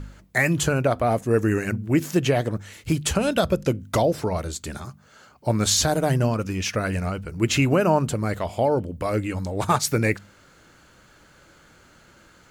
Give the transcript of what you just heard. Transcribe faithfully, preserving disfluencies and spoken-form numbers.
and turned up after every round with the jacket on. He turned up at the Golf Writers dinner on the Saturday night of the Australian Open, which he went on to make a horrible bogey on the last the next.